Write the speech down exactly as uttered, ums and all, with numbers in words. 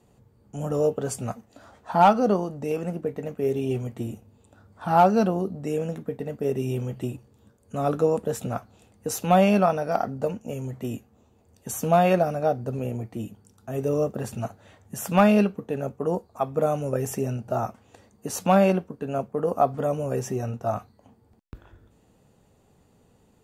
మూడవ ప్రశ్న, హాగరు దేవునికి పెట్టిన పేరు ఏమిటి? హాగరు దేవునికి పెట్టిన పేరు ఏమిటి? నాలుగవ ప్రశ్న, ఇస్మాయేల్ అనగా అర్థం ఏమిటి? ఇస్మాయేల్ అనగా అర్థం ఏమిటి? ఐదవ ప్రశ్న, ఇస్మాయేల్ పుట్టినప్పుడు అబ్రాము వయసు ఎంత? ఇస్మాయేల్ పుట్టినప్పుడు అబ్రాము వయసు ఎంత?